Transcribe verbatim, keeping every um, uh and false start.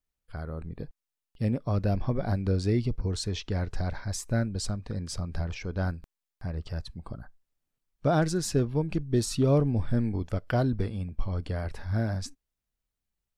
قرار میده. یعنی آدم‌ها به اندازه‌ای که پرسشگرتر هستن به سمت انسان‌تر شدن حرکت میکنن. و عرض سوم که بسیار مهم بود و قلب این پاگرد هست،